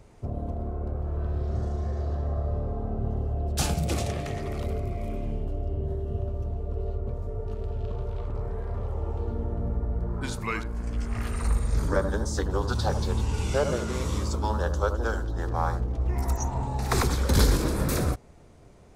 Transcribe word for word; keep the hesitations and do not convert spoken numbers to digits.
This place. Remnant signal detected. There may be a usable network node nearby.